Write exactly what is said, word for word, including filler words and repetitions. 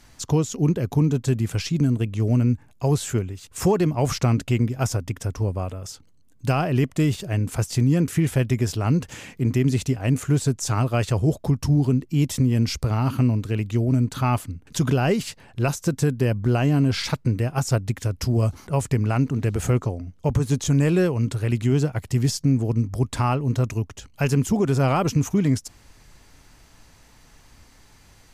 Kurs und erkundete die verschiedenen Regionen ausführlich. Vor dem Aufstand gegen die Assad-Diktatur war das. Da erlebte ich ein faszinierend vielfältiges Land, in dem sich die Einflüsse zahlreicher Hochkulturen, Ethnien, Sprachen und Religionen trafen. Zugleich lastete der bleierne Schatten der Assad-Diktatur auf dem Land und der Bevölkerung. Oppositionelle und religiöse Aktivisten wurden brutal unterdrückt. Als im Zuge des arabischen Frühlings